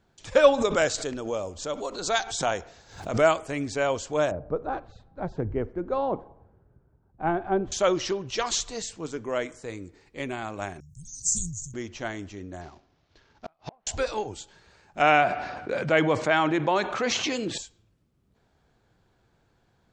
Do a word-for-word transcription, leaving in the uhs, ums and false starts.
Still the best in the world. So what does that say about things elsewhere? But that's, that's a gift of God. And, and social justice was a great thing in our land. It seems to be changing now. Uh, hospitals, uh, they were founded by Christians.